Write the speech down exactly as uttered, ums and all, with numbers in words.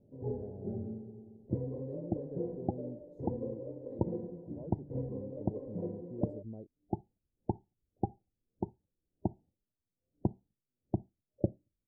might